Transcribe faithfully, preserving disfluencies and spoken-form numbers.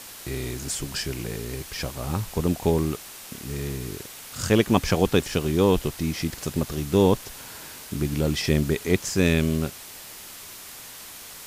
זה סוג של פשרה. קודם כל, חלק מהפשרות האפשריות אותי אישית קצת מטרידות, בגלל שהן בעצם